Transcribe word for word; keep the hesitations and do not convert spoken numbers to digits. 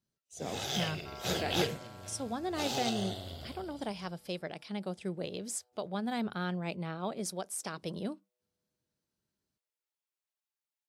So yeah, what about you? So one that I've been, I don't know that I have a favorite. I kind of go through waves, but one that I'm on right now is What's Stopping You?